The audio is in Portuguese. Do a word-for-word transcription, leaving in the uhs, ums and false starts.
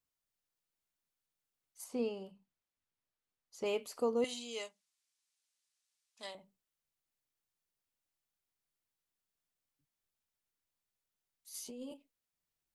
Sim, sei psicologia. É, sim.